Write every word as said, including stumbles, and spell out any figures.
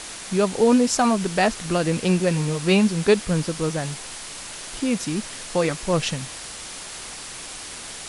You have only some of the best blood in England in your veins, and good principles and piety for your portion.